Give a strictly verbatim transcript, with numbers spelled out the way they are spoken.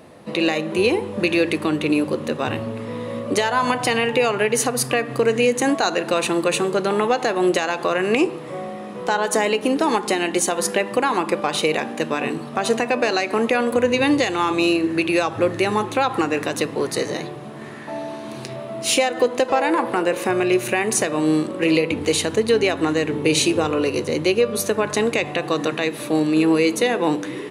একটি লাইক দিয়ে ভিডিওটি কন্টিনিউ করতে পারেন। যারা আমার চ্যানেলটি অলরেডি সাবস্ক্রাইব করে দিয়েছেন তাদেরকে অসংখ্য অসংখ্য ধন্যবাদ, এবং যারা করেননি তারা চাইলে কিন্তু আমার চ্যানেলটি সাবস্ক্রাইব করে আমাকে পাশেই রাখতে পারেন। পাশে থাকা বেল আইকনটি অন করে দিবেন যেন আমি ভিডিও আপলোড দেওয়া মাত্র আপনাদের কাছে পৌঁছে যায়। শেয়ার করতে পারেন আপনাদের ফ্যামিলি, ফ্রেন্ডস এবং রিলেটিভদের সাথে যদি আপনাদের বেশি ভালো লেগে যায়। দেখে বুঝতে পারছেন কেকটা কতটাই ফোমি হয়েছে এবং